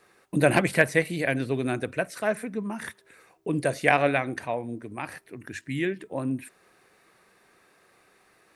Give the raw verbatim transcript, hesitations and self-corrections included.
Und dann habe ich tatsächlich eine sogenannte Platzreife gemacht und das jahrelang kaum gemacht und gespielt und